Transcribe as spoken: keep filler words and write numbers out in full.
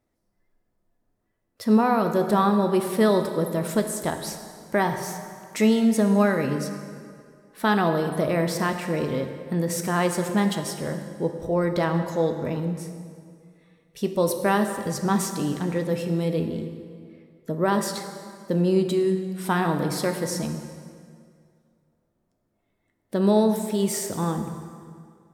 Tomorrow the dawn will be filled with their footsteps, breaths, dreams and worries. Finally, the air saturated and the skies of Manchester will pour down cold rains. People's breath is musty under the humidity, the rust, the mildew finally surfacing. The mole feasts on.